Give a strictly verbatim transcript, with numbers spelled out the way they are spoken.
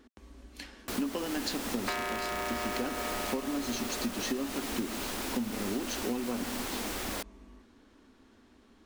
No poden acceptar-se per certificat formes de substitució de factures, com rebuts o albarins.